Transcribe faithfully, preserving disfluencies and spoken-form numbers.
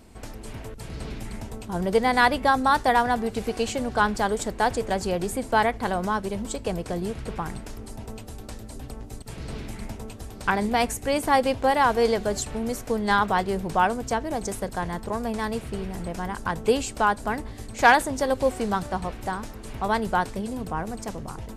ભાવનગરના નારી ગામમાં તળાવના બ્યુટિફિકેશનનું કામ ચાલુ છતાં ચિત્રા જીઆઈડીસી દ્વારા ઠાલવવામાં આવી રહ્યું છે કેમિકલયુક્ત પાણી. આણંદમાં એક્સપ્રેસ હાઈવે પર આવેલ વજભૂમિ સ્કૂલના વાલીઓએ હોબાળો મચાવ્યો. રાજ્ય સરકારના ત્રણ મહિનાની ફી ન લેવાના આદેશ બાદ પણ શાળા સંચાલકો ફી માંગતા હોવાની વાત કહીને હોબાળો મચાવવામાં આવ્યો.